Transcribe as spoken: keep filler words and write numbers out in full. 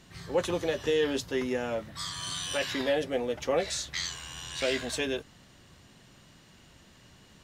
What you're looking at there is the uh, battery management electronics. So you can see that